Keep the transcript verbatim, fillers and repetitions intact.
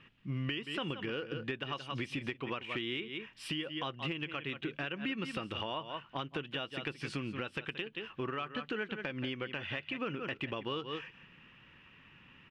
මේ සමග දෙදහස් විසි දෙක වර්ෂයේ සිය අධ්‍යයන කටයුතු ආරම්භීම සඳහා අන්තර්ජාතික සිසුන් රැසකට රට තුළට පැමිණීමට හැකිවනු ඇති බව